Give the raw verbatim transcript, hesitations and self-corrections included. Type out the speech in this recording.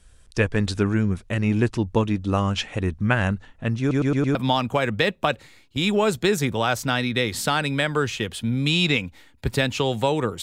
Step into the room of any little-bodied, large-headed man, and you, you, you, you have him on quite a bit, but he was busy the last ninety days, signing memberships, meeting potential voters.